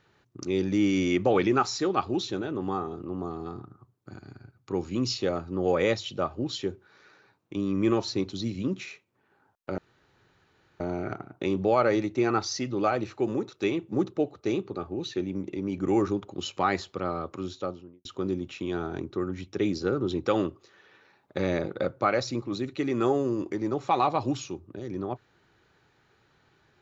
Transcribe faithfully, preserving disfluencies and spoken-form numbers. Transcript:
ele, bom, ele nasceu na Rússia, né, numa, numa é, província no oeste da Rússia, em mil novecentos e vinte. Uh, embora ele tenha nascido lá, ele ficou muito tempo, muito pouco tempo na Rússia. Ele emigrou junto com os pais para os Estados Unidos quando ele tinha em torno de três anos. Então, é, é, parece inclusive que ele não, ele não falava russo, né? Ele não